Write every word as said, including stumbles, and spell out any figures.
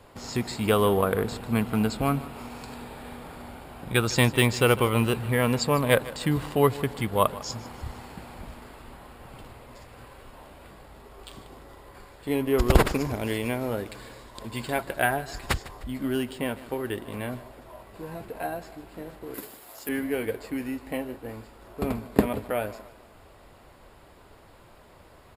Six yellow wires coming from this one. I got the same thing set up over the, here on this one. I got two four fifty watts. If you're gonna do a real coon hounder, you know, like if you have to ask, you really can't afford it, you know. If you have to ask, you can't afford it. So here we go. Got two of these Panther things. Boom, got my prize.